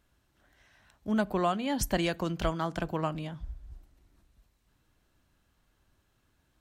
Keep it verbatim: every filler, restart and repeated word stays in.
Una colònia estaria contra una altra colònia.